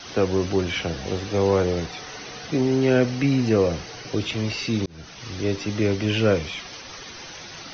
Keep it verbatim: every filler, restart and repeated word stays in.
с тобой больше разговаривать. Ты меня обидела очень сильно. Я тебе обижаюсь.